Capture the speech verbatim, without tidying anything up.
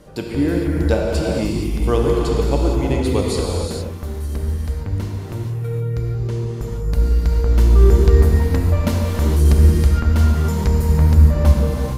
Depere dot T V for a link to the public meetings website.